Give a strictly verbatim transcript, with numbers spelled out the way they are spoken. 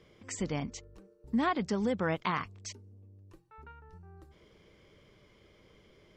Accident. Not a deliberate act.